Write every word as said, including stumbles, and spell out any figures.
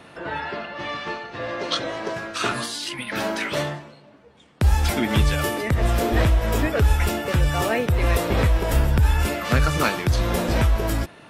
楽しみに待ってろ。海見えちゃう。服がついてるの可愛いって感じ。甘やかさないでうちの子。